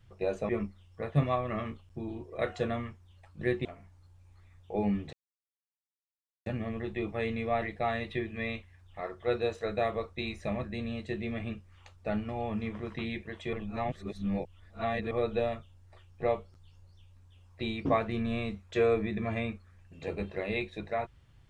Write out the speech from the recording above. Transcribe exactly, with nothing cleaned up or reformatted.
त्यासव्यं प्रथमावनं अर्चनं द्वितीयम् ओम जन्म मृत्यु भय निवारिकाय च विद्महे हरप्रद श्रद्धा भक्ति समर्दिनीय च धीमहि तन्नो निवृत्ति प्रचोदयात् प्रप्तिपादिन्ये च विद्महे जगत्रयैकसूत्रात्